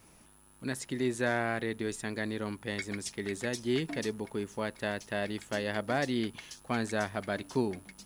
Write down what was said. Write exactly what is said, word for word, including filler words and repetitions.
Unasikiliza Radio Isanganiro mpenzi msikilizaji, karibu kuifuata taarifa ya habari. Kwanza habari kuu.